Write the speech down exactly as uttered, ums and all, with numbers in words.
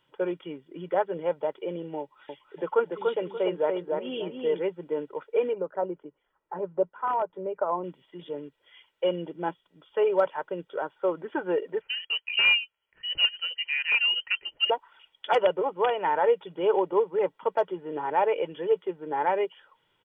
authorities. He doesn't have that anymore. The Constitution says that we, the residents of any locality, have the power to make our own decisions and must say what happens to us. So this is a this either those who are in Harare today or those who have properties in Harare and relatives in Harare